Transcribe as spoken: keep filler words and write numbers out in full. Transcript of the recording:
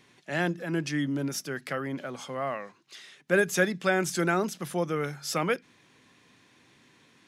and Energy Minister Karine El-Khoury. Bennett said he plans to announce before the summit